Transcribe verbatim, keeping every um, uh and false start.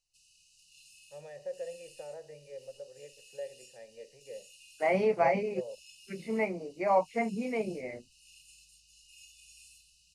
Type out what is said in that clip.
हम ऐसा करेंगे, इशारा देंगे, मतलब रेड फ्लैग दिखाएंगे, ठीक है? नहीं भाई, तो कुछ नहीं, ये ऑप्शन ही नहीं है।